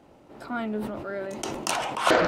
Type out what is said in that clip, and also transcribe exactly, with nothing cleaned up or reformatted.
Kind of, not really.